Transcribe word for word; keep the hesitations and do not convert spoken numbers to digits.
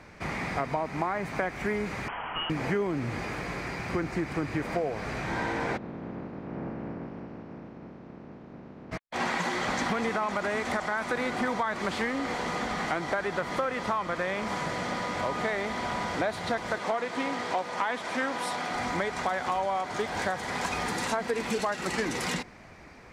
about my factory in June twenty twenty-four. twenty ton per day capacity, two bites machine, and that is the thirty ton per day. Okay, let's check the quality of ice cubes made by our big capacity two bites machine.